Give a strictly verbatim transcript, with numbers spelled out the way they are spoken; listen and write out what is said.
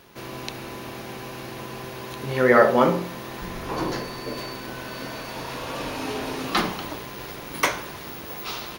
And here we are at one.